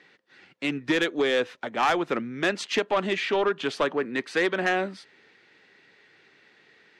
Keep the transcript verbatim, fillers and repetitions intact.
and did it with a guy with an immense chip on his shoulder, just like what Nick Saban has.